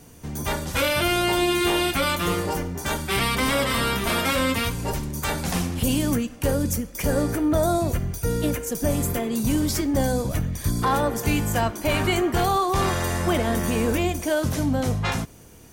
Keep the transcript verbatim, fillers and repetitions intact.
Here we go to Kokomo. It's a place that you should know. All the streets are paved in gold. We're down here in Kokomo.